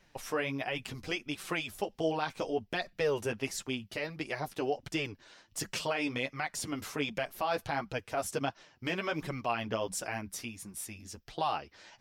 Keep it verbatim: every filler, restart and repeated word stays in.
offering a completely free Football Lacquer or Bet Builder this weekend, but you have to opt in to claim it. Maximum free bet five pounds per customer. Minimum combined odds and T's and C's apply.